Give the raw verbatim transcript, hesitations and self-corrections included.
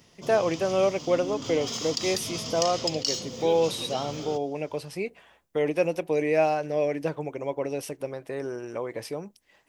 Ahorita, ahorita no lo recuerdo, pero creo que sí estaba como que tipo Sambo o una cosa así. Pero ahorita no te podría, no, ahorita como que no me acuerdo exactamente el- la ubicación.